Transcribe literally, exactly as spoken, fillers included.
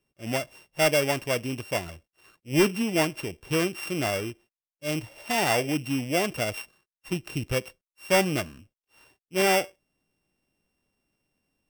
and what, how they want to identify. Would you want your parents to know, and how would you want us to keep it from them? Now,